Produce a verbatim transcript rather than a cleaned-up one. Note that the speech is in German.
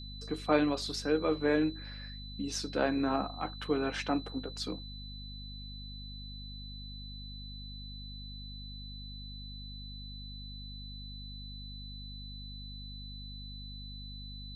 gefallen, was du selber wählen. Wie ist so dein äh, aktueller Standpunkt dazu?